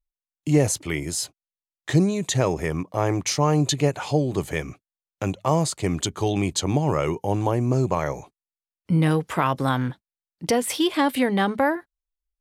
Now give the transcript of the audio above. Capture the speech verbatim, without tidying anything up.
Yes, please. Can you tell him I'm trying to get hold of him and ask him to call me tomorrow on my mobile? No problem. Does he have your number?